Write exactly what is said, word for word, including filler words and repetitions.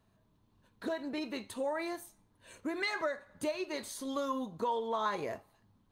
couldn't be victorious? Remember, David slew Goliath.